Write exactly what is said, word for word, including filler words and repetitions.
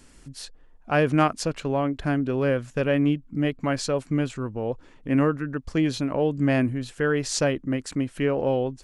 I have not such a long time to live that I need make myself miserable in order to please an old man whose very sight makes me feel old.